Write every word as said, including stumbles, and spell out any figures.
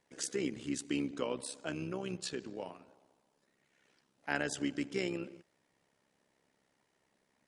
sixteen, he's been God's anointed one. And as we begin